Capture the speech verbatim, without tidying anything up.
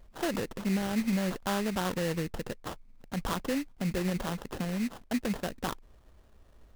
Herbert is a man who knows all about railway tickets, and patterns, and billion pounds of trains, and things like that.